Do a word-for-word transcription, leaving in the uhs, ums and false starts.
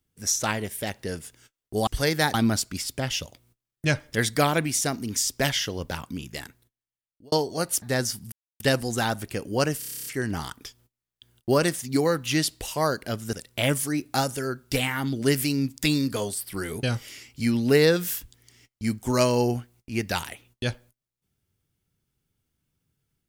the side effect of, well, I play that, I must be special. Yeah. There's got to be something special about me then. Well, let's des- devil's advocate. What if you're not? What if you're just part of the every other damn living thing goes through? Yeah. You live, you grow, you die. Yeah.